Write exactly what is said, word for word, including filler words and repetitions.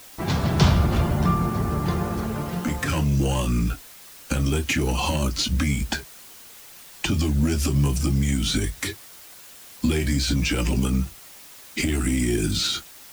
Become one and let your hearts beat to the rhythm of the music. Ladies and gentlemen, here he is.